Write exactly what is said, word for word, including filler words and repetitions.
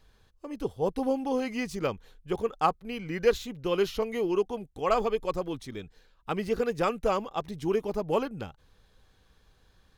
আমি তো হতভম্ব হয়ে গিয়েছিলাম যখন আপনি লিডারশিপ দলের সঙ্গে ওরকম কড়াভাবে কথা বলছিলেন, আমি যেখানে জানতাম আপনি জোরে কথা বলেন না!